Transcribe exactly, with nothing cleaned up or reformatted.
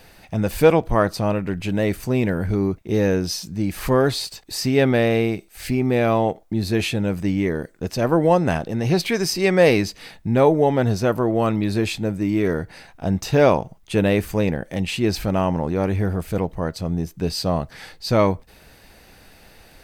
And the fiddle parts on it are Janae Fleener, who is the first C M A Female Musician of the Year that's ever won that. In the history of the C M As, no woman has ever won Musician of the Year until Janae Fleener, and she is phenomenal. You ought to hear her fiddle parts on this, this song. So